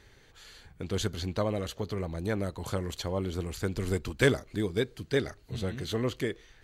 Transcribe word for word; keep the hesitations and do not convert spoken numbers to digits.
Entonces se presentaban a las cuatro de la mañana a coger a los chavales de los centros de tutela, digo, de tutela, o sea, uh-huh. que son los que